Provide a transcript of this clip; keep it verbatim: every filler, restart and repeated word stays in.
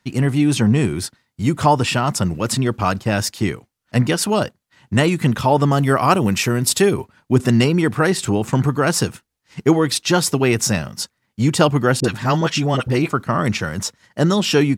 interviews, or news, you call the shots on what's in your podcast queue. And guess what? Now you can call them on your auto insurance too, with the Name Your Price tool from Progressive. It works just the way it sounds. You tell Progressive how much you want to pay for car insurance, and they'll show you